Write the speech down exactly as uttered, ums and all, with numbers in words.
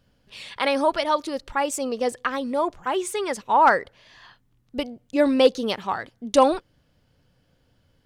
And I hope it helped you with pricing, because I know pricing is hard, but you're making it hard. Don't